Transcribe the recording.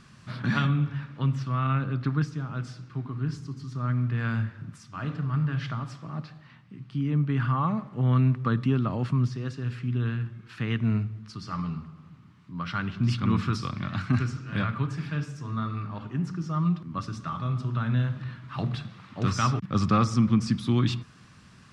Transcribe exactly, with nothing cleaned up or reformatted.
ähm, und zwar, du bist ja als Prokurist sozusagen der zweite Mann der Staatsrat GmbH und bei dir laufen sehr, sehr viele Fäden zusammen. Wahrscheinlich nicht nur fürs, sagen, ja. fürs ja. Rákóczi-Fest, sondern auch insgesamt. Was ist da dann so deine Hauptaufgabe? Das, also da ist es im Prinzip so, ich